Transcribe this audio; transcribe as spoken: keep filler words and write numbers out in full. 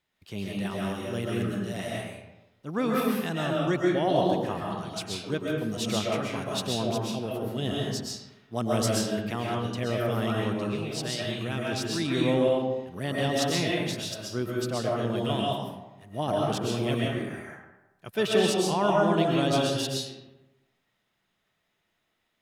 Came down later in the day. The roof and a brick wall of the complex were ripped from the structure by the storm's powerful winds. One resident recounted the terrifying ordeal, saying he grabbed his three-year-old and ran downstairs as the roof started blowing off and water was going everywhere. Officials are warning residents